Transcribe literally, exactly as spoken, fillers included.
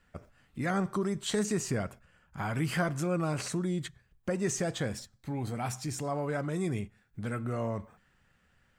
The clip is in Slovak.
Jan Kuric šesťdesiat a Richard Zelenáš Sulíč päťdesiatšesť plus Rastislavovia meniny Drgon.